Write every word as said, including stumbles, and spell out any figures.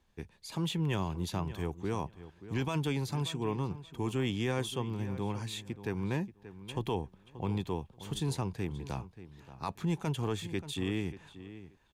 삼십 년 이상 되었고요. 일반적인 상식으로는 도저히 이해할 수 없는 행동을 하시기 때문에 저도 언니도 소진 상태입니다. 아프니까 저러시겠지.